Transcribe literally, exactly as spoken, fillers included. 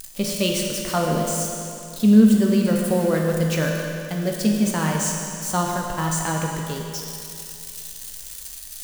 His face was colorless. He moved the lever forward with a jerk, and lifting his eyes, saw her pass out of the gate.